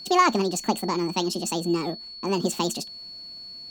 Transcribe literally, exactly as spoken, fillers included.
be like, and then he just clicks the button on the thing and she just says no, and then his face just